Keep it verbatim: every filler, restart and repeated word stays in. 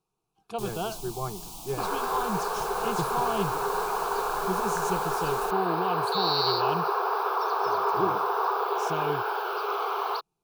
Covered yeah, that. Just rewind. Yeah. Just rewind. It's fine. Because this is episode four one four, everyone. Ooh. So.